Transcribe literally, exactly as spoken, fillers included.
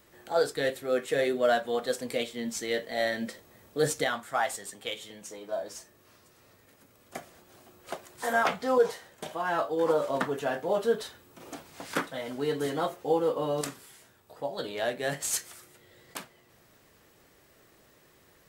I'll just go through and show you what I bought just in case you didn't see it, and list down prices in case you didn't see those. And I'll do it via order of which I bought it, and weirdly enough, order of quality, I guess.